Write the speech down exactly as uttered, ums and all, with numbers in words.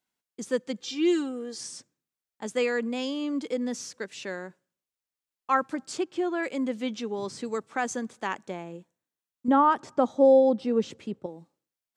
is that the Jews, as they are named in this scripture, are particular individuals who were present that day, not the whole Jewish people.